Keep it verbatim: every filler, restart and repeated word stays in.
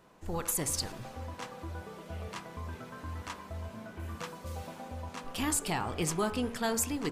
Fort system. Cascal is working closely with